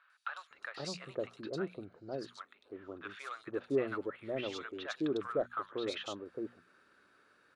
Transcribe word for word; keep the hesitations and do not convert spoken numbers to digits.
I don't think I see, I don't think I see anything tonight, says Wendy, with the feeling that if Nana were here, she would object to further conversation.